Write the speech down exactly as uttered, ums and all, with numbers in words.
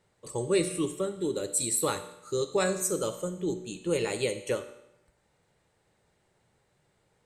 同位素分度的计算和观测的分度比对来验证。